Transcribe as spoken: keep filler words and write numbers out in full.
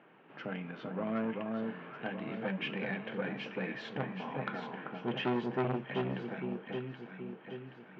train has arrived, and eventually activates the stop marker, which is the end of the